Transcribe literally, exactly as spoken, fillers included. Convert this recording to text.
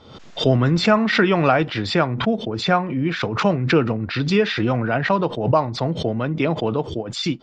火门枪是用来指向突火枪与手铳这种直接使用燃烧的火棒从火门点火的火器。